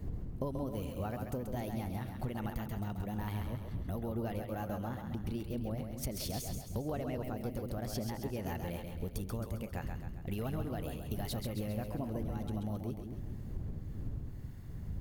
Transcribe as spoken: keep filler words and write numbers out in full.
Umuthi wa gatatu thaa inyanya kuri na matata ma mbura na heho noguo rugari urathoma degree imwe Celsius uguo aria megubangite gutwara ciana igetha mbere gutikohotekeka riũa na rugari igacokereria wega kuma muthenya wa Jumamothi